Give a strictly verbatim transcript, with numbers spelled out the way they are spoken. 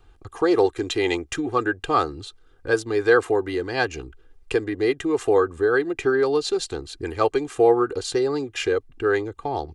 A cradle containing two hundred tons, as may therefore be imagined, can be made to afford very material assistance in helping forward a sailing ship during a calm.